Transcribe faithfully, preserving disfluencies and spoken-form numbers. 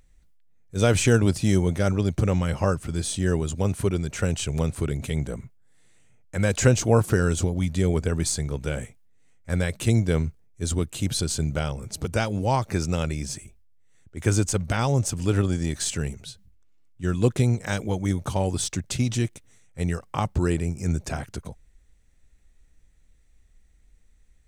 As I've shared with you, what God really put on my heart for this year was one foot in the trench and one foot in kingdom. And that trench warfare is what we deal with every single day. And that kingdom is what keeps us in balance. But that walk is not easy because it's a balance of literally the extremes. You're looking at what we would call the strategic and you're operating in the tactical.